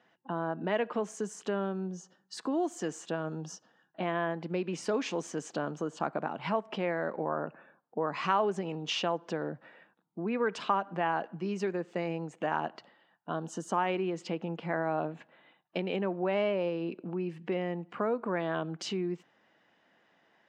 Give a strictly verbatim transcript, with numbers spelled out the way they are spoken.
uh, medical systems, school systems, and maybe social systems. Let's talk about healthcare or or housing, shelter. We were taught that these are the things that um, society is taking care of. And in a way, we've been programmed to